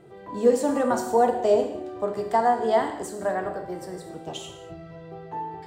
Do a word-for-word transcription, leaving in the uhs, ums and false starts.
Y hoy sonrío más fuerte porque cada día es un regalo que pienso disfrutar.